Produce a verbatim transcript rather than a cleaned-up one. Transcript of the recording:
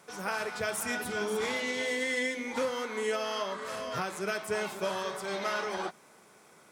هر کسی تو این دنیا حضرت فاطمه رو